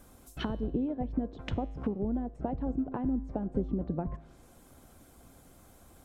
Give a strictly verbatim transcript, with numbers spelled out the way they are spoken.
H D E rechnet trotz Corona zweitausendeinundzwanzig mit Wachstum.